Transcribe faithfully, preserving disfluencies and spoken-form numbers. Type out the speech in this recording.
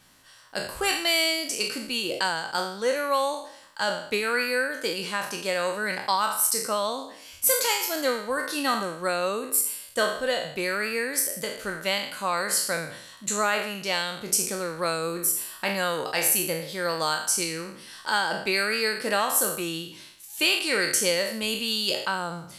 equipment. It could be a, a literal a barrier that you have to get over, an obstacle. Sometimes when they're working on the roads, they'll put up barriers that prevent cars from driving down particular roads. I know I see them here a lot too. Uh, a barrier could also be figurative. Maybe um,